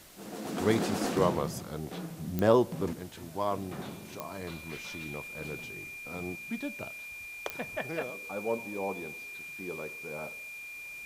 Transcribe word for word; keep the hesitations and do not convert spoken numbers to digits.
greatest drummers and meld them into one giant machine of energy. And we did that. Yeah. I want the audience to feel like they're